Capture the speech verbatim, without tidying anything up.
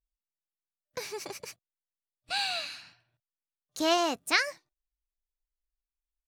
ケイちゃん。